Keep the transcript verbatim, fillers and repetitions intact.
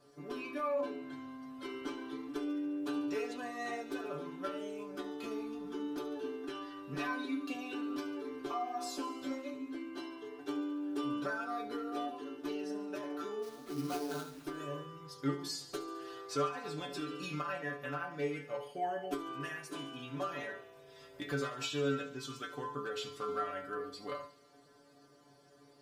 we go. Days when the rain came. Now you can also play. Brown-eyed girl, isn't that cool, my friends? Oops. So I just went to an E minor and I made a horrible, nasty E minor because I was showing that this was the chord progression for Brown-eyed girl as well.